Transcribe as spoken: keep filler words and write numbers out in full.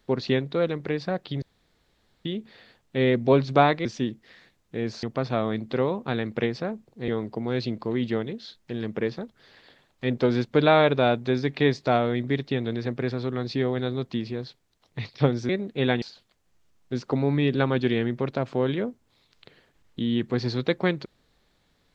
por ciento de la empresa, quince por ciento. Y eh, Volkswagen, sí, es, el año pasado entró a la empresa, eh, como de cinco billones en la empresa. Entonces, pues la verdad, desde que he estado invirtiendo en esa empresa solo han sido buenas noticias. Entonces, en el año es como mi, la mayoría de mi portafolio y pues eso te cuento.